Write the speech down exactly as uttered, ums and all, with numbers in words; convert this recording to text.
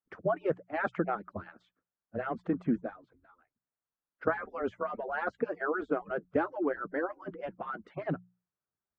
twentieth astronaut class announced in two thousand nine. Travelers from Alaska, Arizona, Delaware, Maryland, and Montana